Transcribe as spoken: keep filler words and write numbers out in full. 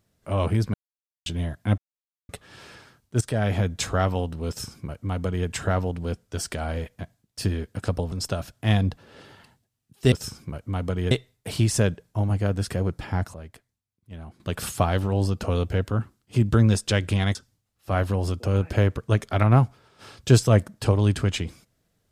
oh, he's my engineer. And I, this guy had traveled with, my, my buddy had traveled with this guy to a couple of and stuff. And this, my, my buddy, had, he said, oh my God, this guy would pack like, you know, like five rolls of toilet paper. He'd bring this gigantic five rolls of toilet paper. Like, I don't know, just like totally twitchy.